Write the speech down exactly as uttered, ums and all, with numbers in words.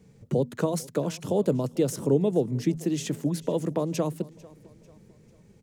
Podcast-Gast gekommen, der Matthias Krumme, der beim Schweizerischen Fußballverband arbeitet.